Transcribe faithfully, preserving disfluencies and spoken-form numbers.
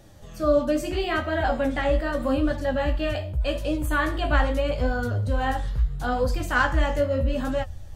तो so basically यहाँ पर बंटाई का वही मतलब है कि एक इंसान के बारे में जो है उसके साथ रहते हुए भी हमें